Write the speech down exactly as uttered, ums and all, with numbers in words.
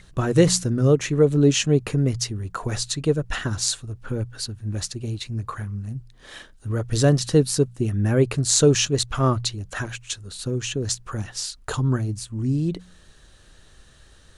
By this, the Military Revolutionary Committee requests to give a pass for the purpose of investigating the Kremlin. The representatives of the American Socialist Party attached to the socialist press, comrades Reed